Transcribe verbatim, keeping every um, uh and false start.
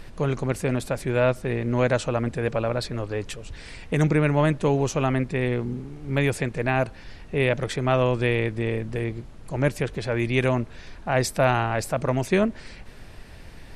con el comercio de nuestra ciudad eh, no era solamente de palabras, sino de hechos. En un primer momento hubo solamente medio centenar eh, aproximado de, de, de comercios que se adhirieron a esta, a esta promoción.